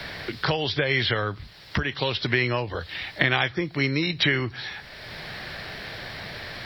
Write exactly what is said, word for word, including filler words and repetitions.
Cole's days are pretty close to being over. And I think we need to